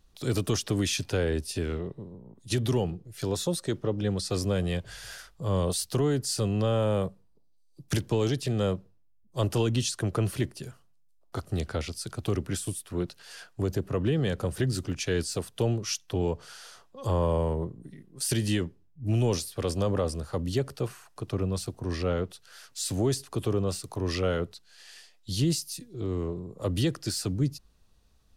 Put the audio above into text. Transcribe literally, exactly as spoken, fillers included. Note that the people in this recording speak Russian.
это то, что вы считаете ядром философской проблемы сознания, строится на, предположительно, онтологическом конфликте, как мне кажется, который присутствует в этой проблеме. А конфликт заключается в том, что среди множества разнообразных объектов, которые нас окружают, свойств, которые нас окружают, есть объекты, события,